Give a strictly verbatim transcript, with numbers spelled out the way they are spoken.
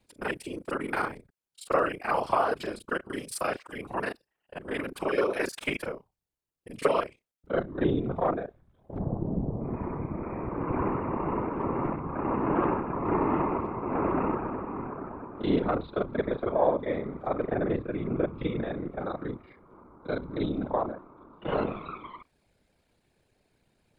nineteen thirty-nine, starring Al Hodge as Brett Reed slash Green Hornet and Ray Montoya as Kato. Enjoy. The Green Hornet. He hunts the biggest of all game, of the enemies that even the G-men cannot reach. The Green Hornet.